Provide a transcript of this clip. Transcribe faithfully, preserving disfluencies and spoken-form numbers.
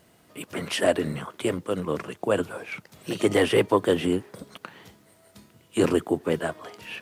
y pensar en el tiempo, en los recuerdos y aquellas épocas irrecuperables.